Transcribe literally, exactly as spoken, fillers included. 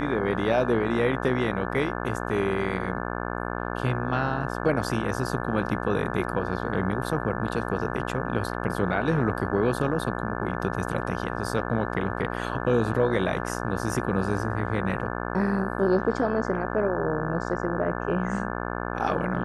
debería, debería irte bien, ¿ok? Este... ¿Qué más? Bueno, sí, ese es como el tipo de, de cosas. A mí me gusta jugar muchas cosas. De hecho, los personales o los que juego solo son como jueguitos de estrategia. Esos son como que los que... O los roguelikes. No sé si conoces ese género. Ah, pues lo he escuchado mencionar, pero no estoy segura de qué es. Ah, bueno.